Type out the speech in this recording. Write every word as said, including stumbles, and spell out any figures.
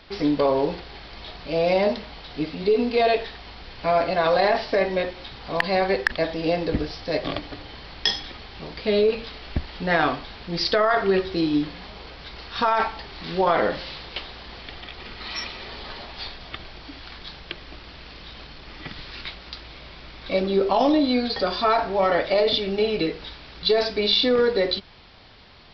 mixing bowl. And if you didn't get it uh, in our last segment, I'll have it at the end of the segment. Okay, now we start with the hot water. And you only use the hot water as you need it. Just be sure that you